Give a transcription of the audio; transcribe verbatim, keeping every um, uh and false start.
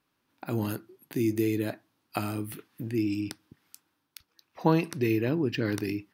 I want the data of the point data, which are the